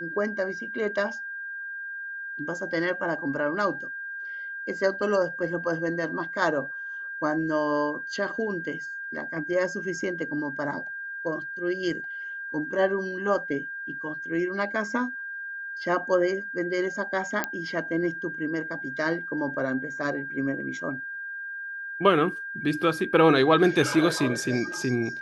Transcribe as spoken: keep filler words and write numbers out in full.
cincuenta bicicletas vas a tener para comprar un auto. Ese auto lo después lo puedes vender más caro. Cuando ya juntes la cantidad suficiente como para construir, comprar un lote y construir una casa, ya podés vender esa casa y ya tenés tu primer capital como para empezar el primer millón. Bueno, visto así, pero bueno, igualmente sigo sin, sin, sin,